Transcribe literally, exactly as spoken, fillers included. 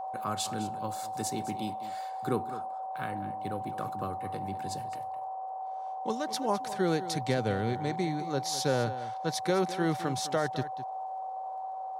arsenal of this A P T group, and you know we talk about it and we present it. Well, let's walk through it together. Maybe let's uh, let's go through from start to